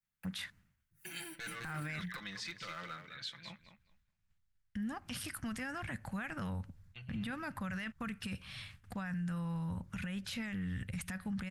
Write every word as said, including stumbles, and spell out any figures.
Pucha. Pero a ver. Al comiencito hablan de eso, ¿no? No, es que como te digo, no recuerdo. Uh-huh. Yo me acordé porque cuando Rachel está cumpliendo